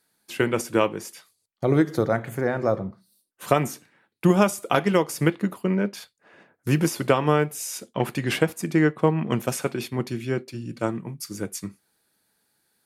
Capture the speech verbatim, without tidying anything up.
Schön, dass du da bist. Hallo Victor, danke für die Einladung. Franz, du hast Agilox mitgegründet. Wie bist du damals auf die Geschäftsidee gekommen und was hat dich motiviert, die dann umzusetzen?